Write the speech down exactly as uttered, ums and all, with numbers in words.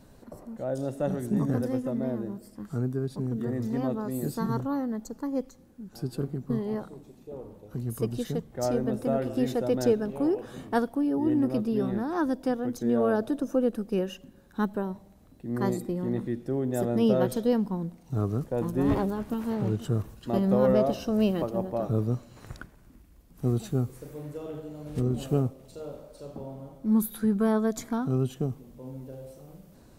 قاعد نستعرف زين هذا بس ما أنا دبش نيجي يعني ديما تبين سهرة أنا تطهت سكشكي با سكشة تبان تلو كيشة تبان كوي هذا كوي يقول إنه كديونا هذا ترنتني ورا توتو فولي توكيش هابرا كاش ديونا ستني بس تدو يوم كون هذا هذا هذا برا هذا ما بيت الشومي هذا هذا هذا شو هذا شو مستوي بهذا شو هذا شو